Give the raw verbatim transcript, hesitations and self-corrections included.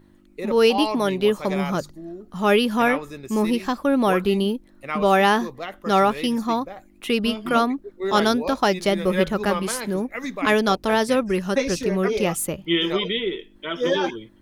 বৈদিক মন্দিৰসমূহত হৰিহৰ, মহিষাসুৰমৰ্দিনী, বৰাহ, নৰসিংহ, ত্ৰিবিক্ৰম, অনন্ত শয্যাত বহি থকা বিষ্ণু আৰু নটৰাজৰ বৃহৎ প্ৰতিমূৰ্তি আছে।